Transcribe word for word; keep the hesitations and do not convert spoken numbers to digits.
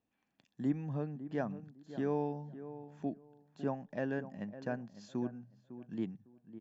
Lim Hng Kiang Choe Fook Cheong Alan and Chan Sow Lin